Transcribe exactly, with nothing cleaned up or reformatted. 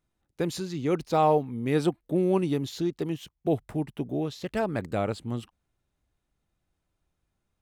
تٔمۍ سٕنٛز یٔڈ ژاو میزُک کوٗن ییٚمہِ سۭتۍ تٔمِس پۄہ پھوٚٹ تہٕ گوٚو سٮ۪ٹھاہ مٮ۪قدارس منٛز